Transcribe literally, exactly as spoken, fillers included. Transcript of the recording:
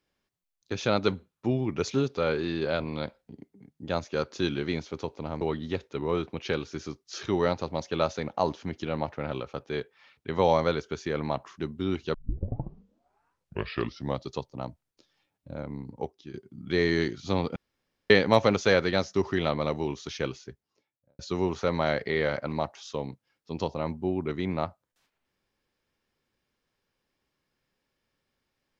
Jag känner att det borde sluta i en ganska tydlig vinst för Tottenham. Det såg jättebra ut mot Chelsea, så tror jag inte att man ska läsa in allt för mycket i den matchen heller. För att det, det var en väldigt speciell match. Det brukar vara Chelsea möter Tottenham. Um, och det är ju som, man får ändå säga att det är ganska stor skillnad mellan Wolves och Chelsea. Så Wolves hemma är en match som, som Tottenham borde vinna.